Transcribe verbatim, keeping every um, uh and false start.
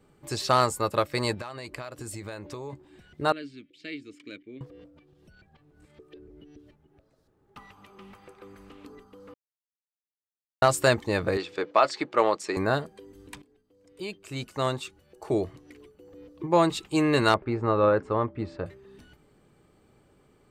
szans na trafienie danej karty z eventu, należy przejść do sklepu. Następnie wejść w paczki promocyjne i kliknąć Q bądź inny napis na dole, co wam pisze.